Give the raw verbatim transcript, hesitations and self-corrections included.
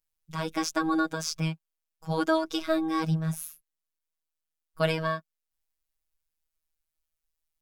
退化したものとして行動規範があります。これは